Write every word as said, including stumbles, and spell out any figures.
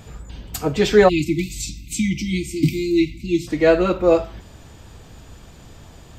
I've just realised if it's two drinks it's really close together, but